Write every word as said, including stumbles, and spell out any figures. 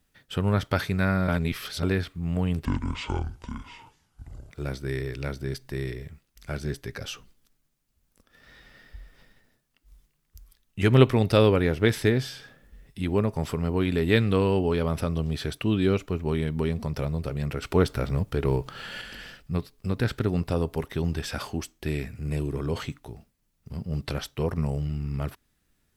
Son unas páginas anifsales muy interesantes, las de las de este las de este caso. Yo me lo he preguntado varias veces y bueno, conforme voy leyendo, voy avanzando en mis estudios, pues voy, voy encontrando también respuestas, ¿no? Pero ¿no, no te has preguntado por qué un desajuste neurológico, ¿no? Un trastorno, un mal